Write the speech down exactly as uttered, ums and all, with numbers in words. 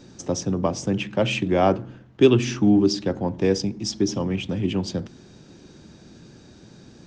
está sendo bastante castigado pelas chuvas que acontecem, especialmente na região central.